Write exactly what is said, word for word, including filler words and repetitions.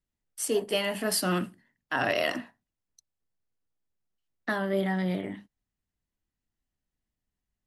Sí, tienes razón. A ver, a ver, a ver.